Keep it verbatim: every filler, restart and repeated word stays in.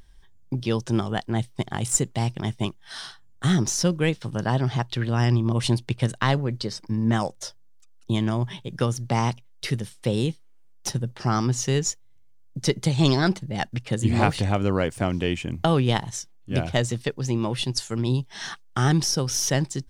guilt and all that. And I th- I sit back and I think, I'm so grateful that I don't have to rely on emotions, because I would just melt. You know, it goes back to the faith, to the promises, to, to hang on to that, because you emotion- have to have the right foundation. Oh, yes. Yeah. Because if it was emotions for me, I'm so sensitive